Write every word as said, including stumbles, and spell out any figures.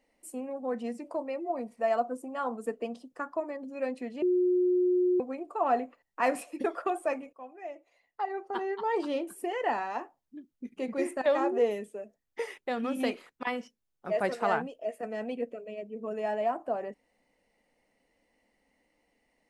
sim, no rodízio e comer muito. Daí ela falou assim: não, você tem que ficar comendo durante o dia, o encolhe. Aí você não consegue comer. Aí eu falei, mas gente, será? Fiquei com isso na Eu, cabeça. eu não sei, E mas ah, essa pode minha, falar. ami- essa minha amiga também é de rolê aleatório.